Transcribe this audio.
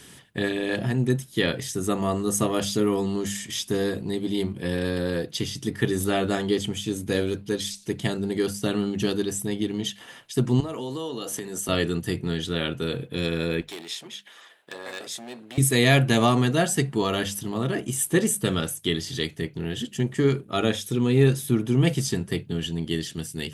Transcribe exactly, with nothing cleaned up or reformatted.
Ee, hani dedik ya işte zamanında savaşlar olmuş işte ne bileyim e, çeşitli krizlerden geçmişiz, devletler işte kendini gösterme mücadelesine girmiş. İşte bunlar ola ola senin saydığın teknolojilerde e, gelişmiş. Ee, şimdi biz eğer devam edersek bu araştırmalara ister istemez gelişecek teknoloji. Çünkü araştırmayı sürdürmek için teknolojinin gelişmesine